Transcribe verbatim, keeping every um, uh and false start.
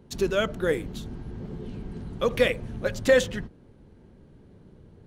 to the upgrades. Okay, let's test your